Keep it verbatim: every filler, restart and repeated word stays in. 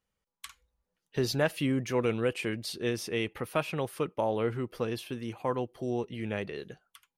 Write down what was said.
His nephew Jordan Richards is a professional footballer who plays for the Hartlepool United.